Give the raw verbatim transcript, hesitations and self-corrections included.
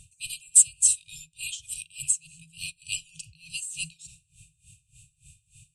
wer die Lizenz für europäische Vereinswettbewerbe erhielt, unterlief jedoch